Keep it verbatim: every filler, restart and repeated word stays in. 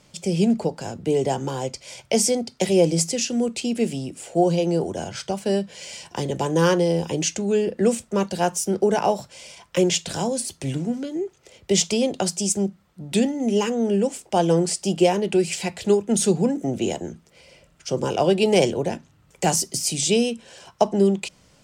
Hingucker-Bilder malt. Es sind realistische Motive wie Vorhänge oder Stoffe, eine Banane, ein Stuhl, Luftmatratzen oder auch ein Strauß Blumen, bestehend aus diesen dünnen, langen Luftballons, die gerne durch Verknoten zu Hunden werden. Schon mal originell, oder? Das Sujet, ob nun